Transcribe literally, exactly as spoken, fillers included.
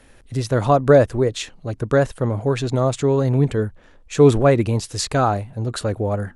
It is their hot breath which, like the breath from a horse's nostril in winter, shows white against the sky and looks like water.